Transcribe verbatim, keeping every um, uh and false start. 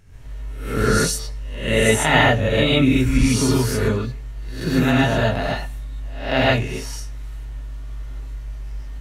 First, let's add the M V P source code to the MATLAB app.